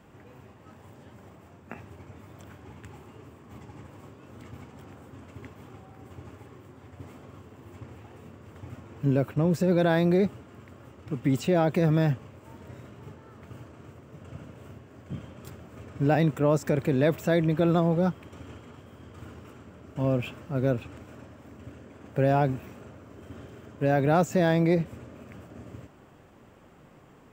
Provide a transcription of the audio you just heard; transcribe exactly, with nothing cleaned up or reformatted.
लखनऊ से अगर आएंगे तो पीछे आके हमें लाइन क्रॉस करके लेफ़्ट साइड निकलना होगा, और अगर प्रयाग प्रयागराज से आएंगे